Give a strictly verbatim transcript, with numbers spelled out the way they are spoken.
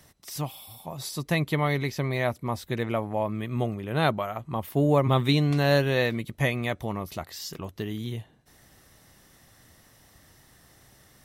så, så tänker man ju liksom mer att man skulle vilja vara mångmiljonär bara. Man får, man vinner mycket pengar på något slags lotteri.